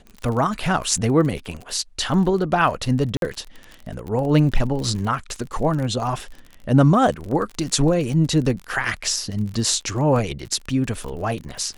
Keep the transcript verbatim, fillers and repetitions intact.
The rock house they were making was tumbled about in the dirt, and the rolling pebbles knocked the corners off, and the mud worked its way into the cracks and destroyed its beautiful whiteness.